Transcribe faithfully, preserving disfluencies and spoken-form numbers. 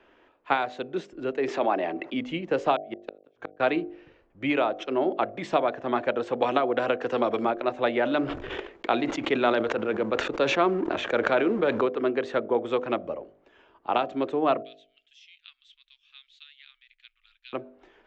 ሃያ ስድስት ዘጠኝ ሰማንያ አንድ ኢቲ ተሳቢ ተሽከርካሪ ቢራ ጭኖ አዲስ አበባ ከተማ ከደረሰ በኋላ ወደ ሐረር ከተማ በማቅናት ላይ ያለ ቃሊቲ ኬላ ላይ በተደረገበት ፍተሻ አሽከርካሪውን በህገወጥ መንገድ ሲያጓጉዘው ከነበረው አራት መቶ አርባ ስምንት ሺህ አምስት መቶ ሃምሳ የአሜሪካን ዶላር ጋር